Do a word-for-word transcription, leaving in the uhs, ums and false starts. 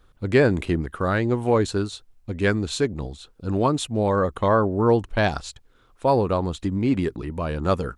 Again came the crying of voices, again the signals, and once more a car whirled past, followed almost immediately by another.